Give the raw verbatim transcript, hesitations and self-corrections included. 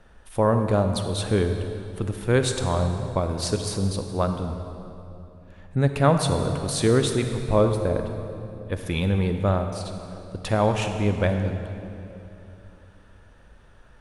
Foreign Guns was heard for the first time by the citizens of London. In the council it was seriously proposed that, if the enemy advanced, the tower should be abandoned.